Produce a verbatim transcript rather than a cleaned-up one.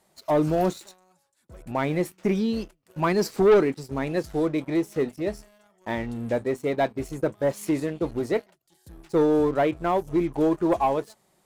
It's almost minus three, minus four. It is minus four degrees Celsius, and uh, they say that this is the best season to visit. So right now we'll go to our